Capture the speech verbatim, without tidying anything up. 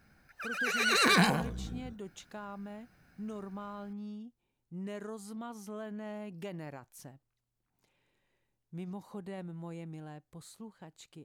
Protože my se konečně dočkáme normální, nerozmazlené generace. Mimochodem, moje milé posluchačky